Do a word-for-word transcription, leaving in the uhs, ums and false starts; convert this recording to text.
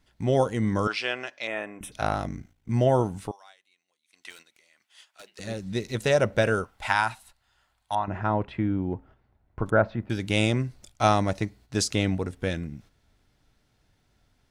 more immersion and um, more variety in what you can do in the game. Uh, if they had a better path on how to progress you through the game, um, I think this game would have been